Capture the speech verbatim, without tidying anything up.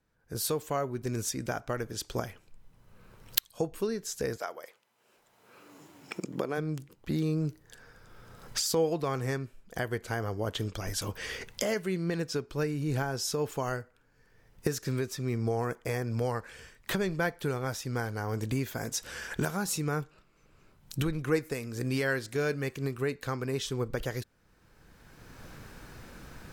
And so far, we didn't see that part of his play. Hopefully, it stays that way. But I'm being sold on him every time I watch him play. So every minute of play he has so far is convincing me more and more. Coming back to Laurent Ciman now in the defense. Laurent Ciman doing great things. In the air is good, making a great combination with Bakary.